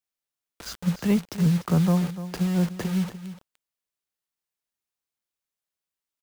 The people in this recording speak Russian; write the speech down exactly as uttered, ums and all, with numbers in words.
смотреть телеканал тв три